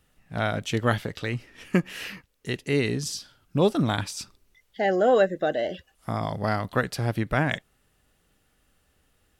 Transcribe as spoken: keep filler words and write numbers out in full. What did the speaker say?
uh, geographically. It is Northern Lass. Hello, everybody. Oh, wow. Great to have you back.